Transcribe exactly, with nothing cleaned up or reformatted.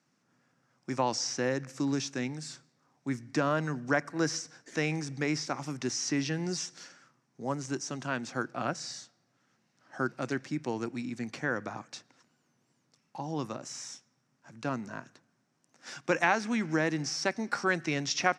We've all said foolish things. We've done reckless things based off of decisions, ones that sometimes hurt us, hurt other people that we even care about. All of us have done that. But as we read in Second Corinthians chapter